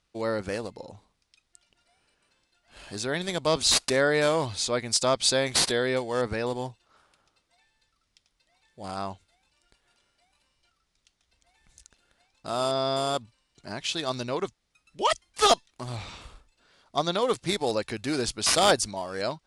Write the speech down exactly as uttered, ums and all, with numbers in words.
where available. Is there anything above stereo so I can stop saying stereo where available? Wow. Uh, actually, on the note of... What the... Uh, on the note of people that could do this besides Mario,